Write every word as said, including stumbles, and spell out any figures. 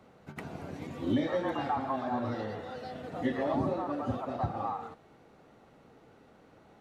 लेने में नाकामयाब रहे, एक अवसर बन सकता था।